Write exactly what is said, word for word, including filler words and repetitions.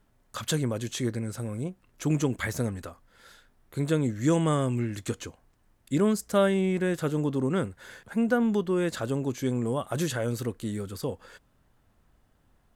갑자기 마주치게 되는 상황이 종종 발생합니다. 굉장히 위험함을 느꼈죠. 이런 스타일의 자전거 도로는 횡단보도의 자전거 주행로와 아주 자연스럽게 이어져서